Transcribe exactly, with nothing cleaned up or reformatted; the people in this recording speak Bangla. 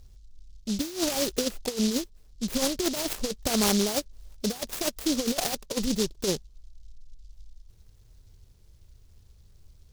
ডিওয়াইএফ কর্মী ঝন্টু দাস হত্যা মামলায় রাজসাক্ষী হল এক অভিযুক্ত।